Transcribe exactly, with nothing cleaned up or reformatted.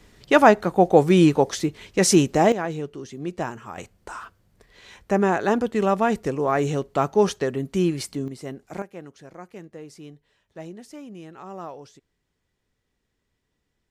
ja vaikka koko viikoksi, ja siitä ei aiheutuisi mitään haittaa. Tämä lämpötilan vaihtelu aiheuttaa kosteuden tiivistymisen rakennuksen rakenteisiin, lähinnä seinien alaosiin.